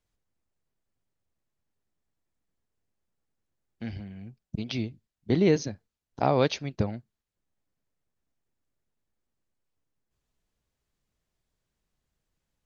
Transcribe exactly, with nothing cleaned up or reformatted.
Uhum, entendi. Beleza. Tá ótimo então.